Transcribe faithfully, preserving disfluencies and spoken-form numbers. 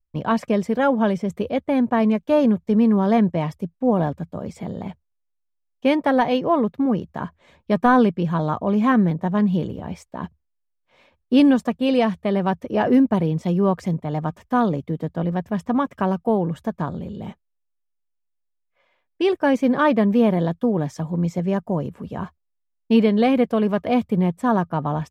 Niin askelsi rauhallisesti eteenpäin ja keinutti minua lempeästi puolelta toiselle. Kentällä ei ollut muita, ja tallipihalla oli hämmentävän hiljaista. Innosta kiljahtelevat ja ympäriinsä juoksentelevat tallitytöt olivat vasta matkalla koulusta tallille. Vilkaisin aidan vierellä tuulessa humisevia koivuja. Niiden lehdet olivat ehtineet salakavalasta